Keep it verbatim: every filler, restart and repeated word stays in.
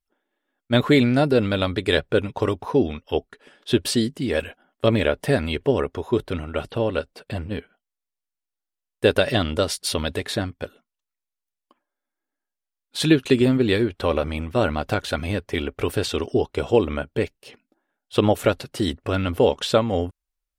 Men skillnaden mellan begreppen korruption och subsidier var mera tänjbar på sjuttonhundratalet än nu. Detta endast som ett exempel. Slutligen vill jag uttala min varma tacksamhet till professor Åke Holmbäck, som offrat tid på en vaksam och